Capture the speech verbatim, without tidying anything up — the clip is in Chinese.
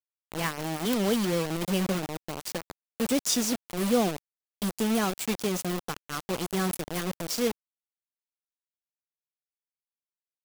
压力，因为我以为我那天根本没走神。我觉得其实不用一定要去健身房啊，或一定要怎么样，可是